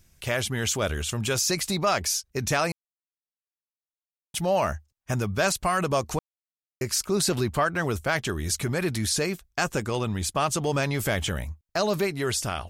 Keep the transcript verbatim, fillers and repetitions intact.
Cashmere sweaters from just sixty bucks. Italian much more. And the best part about Quince, exclusively partner with factories committed to safe, ethical, and responsible manufacturing. Elevate your style